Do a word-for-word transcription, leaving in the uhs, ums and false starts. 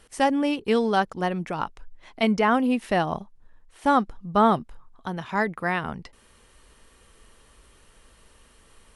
Suddenly, ill luck let him drop, and down he fell, thump, bump, on the hard ground.